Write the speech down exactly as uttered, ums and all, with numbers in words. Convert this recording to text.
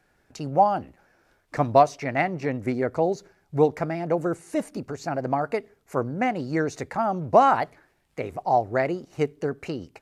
Combustion engine vehicles will command over fifty percent of the market for many years to come, but they've already hit their peak.